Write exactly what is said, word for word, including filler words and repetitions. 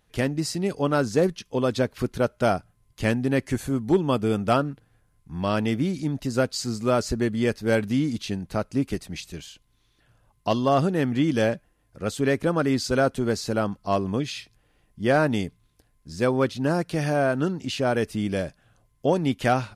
kendisini ona zevç olacak fıtratta kendine küfü bulmadığından, manevi imtizaçsızlığa sebebiyet verdiği için tatlik etmiştir. Allah'ın emriyle Resul-i Ekrem aleyhissalatu vesselam almış, yani zevvecnâkehâ'nın işaretiyle o nikah